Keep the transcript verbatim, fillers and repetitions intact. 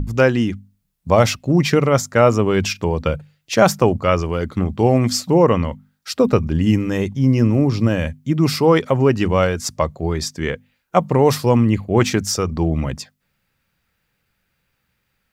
Вдали. Ваш кучер рассказывает что-то, часто указывая кнутом в сторону, что-то длинное и ненужное, и душой овладевает спокойствие. О прошлом не хочется думать.